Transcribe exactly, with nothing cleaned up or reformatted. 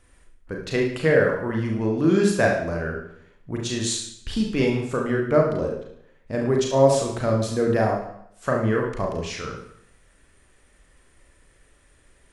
But take care, or you will lose that letter, which is peeping from your doublet, and which also comes, no doubt, from your publisher.